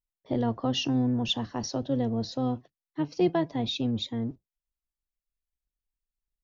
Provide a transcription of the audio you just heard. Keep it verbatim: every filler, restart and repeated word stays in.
پلاکاشون، مشخصات و لباسا هفته بعد تشییع میشن.